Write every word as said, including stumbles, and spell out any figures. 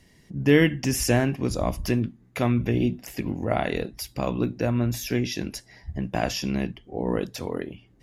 Their dissent was often conveyed through riots, public demonstrations, and passionate oratory.